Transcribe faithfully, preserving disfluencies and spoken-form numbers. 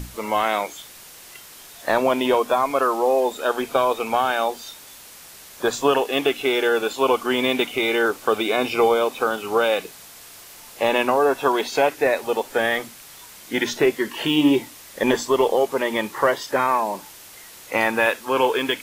thousand miles. And when the odometer rolls every thousand miles, this little indicator, this little green indicator for the engine oil turns red. And in order to reset that little thing, you just take your key in this little opening and press down, and that little indicator